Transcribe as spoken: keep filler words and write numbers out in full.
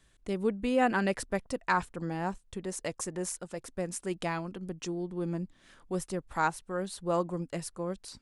There would be an unexpected aftermath to this exodus of expensively gowned and bejeweled women with their prosperous, well-groomed escorts.